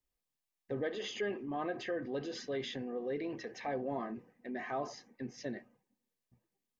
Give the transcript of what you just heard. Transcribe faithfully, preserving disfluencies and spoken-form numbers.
The registrant monitored legislation relating to Taiwan in the House and Senate.